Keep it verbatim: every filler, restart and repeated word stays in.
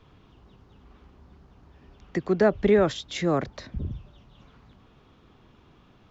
ты куда прешь черт